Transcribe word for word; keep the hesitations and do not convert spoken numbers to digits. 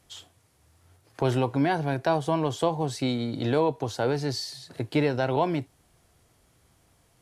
Pues lo que me ha afectado son los ojos y, y luego pues a veces quiere dar vómito.